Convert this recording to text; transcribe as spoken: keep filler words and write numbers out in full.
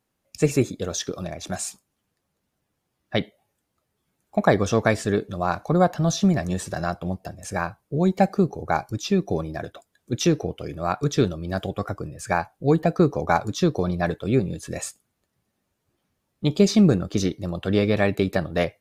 ぜひぜひよろしくお願いします。はい。今回ご紹介するのは、これは楽しみなニュースだなと思ったんですが、大分空港が宇宙港になると。宇宙港というのは宇宙の港と書くんですが、大分空港が宇宙港になるというニュースです。日経新聞の記事でも取り上げられていたので、